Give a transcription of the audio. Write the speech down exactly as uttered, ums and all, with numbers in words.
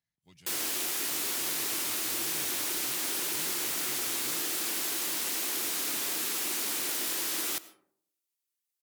Hoca